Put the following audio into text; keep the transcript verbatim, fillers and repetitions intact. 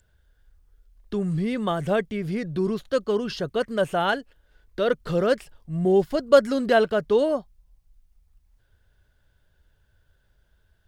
तुम्ही माझा टीव्ही दुरुस्त करू शकत नसाल तर खरंच मोफत बदलून द्याल का तो?